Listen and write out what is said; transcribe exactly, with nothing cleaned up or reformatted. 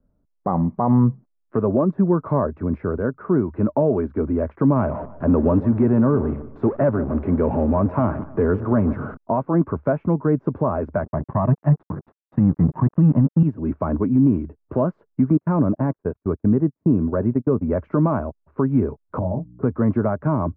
Bum bum. For the ones who work hard to ensure their crew can always go the extra mile, and the ones who get in early so everyone can go home on time, there's Grainger, offering professional-grade supplies backed by product experts, so you can quickly and easily find what you need. Plus, you can count on access to a committed team ready to go the extra mile for you. Call, click Grainger dot com,